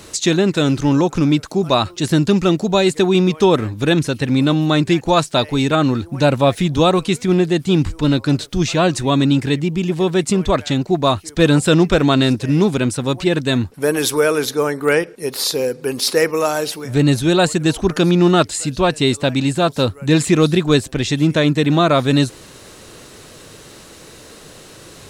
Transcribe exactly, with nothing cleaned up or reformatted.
Excelentă într-un loc numit Cuba. Ce se întâmplă în Cuba este uimitor. Vrem să terminăm mai întâi cu asta, cu Iranul, dar va fi doar o chestiune de timp până când tu și alți oameni incredibili vă veți întoarce în Cuba. Sper însă nu permanent, nu vrem să vă pierdem. Venezuela se descurcă minunat, situația e stabilizată. Delcy Rodriguez, președinta interimară a Venezuelei,